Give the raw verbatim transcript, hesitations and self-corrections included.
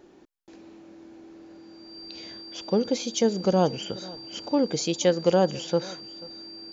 сколько сейчас градусов сколько сейчас градусов